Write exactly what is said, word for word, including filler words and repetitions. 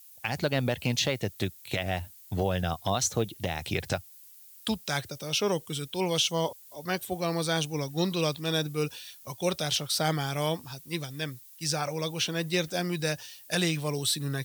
átlagemberként sejtettük-e volna azt, hogy Deák írta? Tudták, tehát a sorok között olvasva, a megfogalmazásból, a gondolatmenetből a kortársak számára, hát nyilván nem kizárólagosan egyértelmű, de elég valószínűnek